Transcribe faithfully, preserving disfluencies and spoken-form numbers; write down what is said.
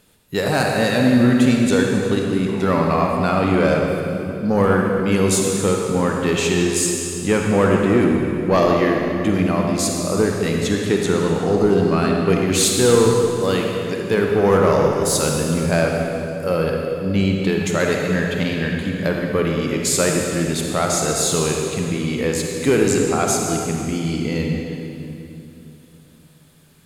Yeah, any routines are completely thrown off. Now you have more meals to cook, more dishes. You have more to do while you're doing all these other things. Your kids are a little older than mine, but you're still like, they're bored all of a sudden, and you have a need to try to entertain or keep everybody excited through this process so it can be as good as it possibly can be in